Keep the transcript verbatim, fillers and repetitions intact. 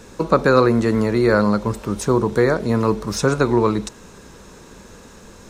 El paper de l'enginyeria en la construcció europea i en el procés de globalització.